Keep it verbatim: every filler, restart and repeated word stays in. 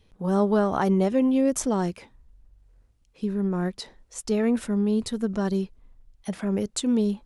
"Well, well, I never knew its like," he remarked, staring from me to the body, and from it to me.